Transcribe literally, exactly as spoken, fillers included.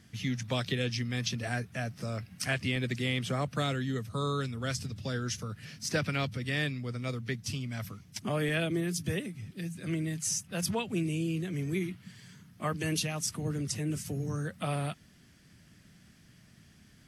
huge bucket, as you mentioned, at, at the at the end of the game. So how proud are you of her and the rest of the players for stepping up again with another big team effort? Oh, yeah. I mean, it's big. It, I mean, it's that's what we need. I mean, we our bench outscored them ten to four. Uh,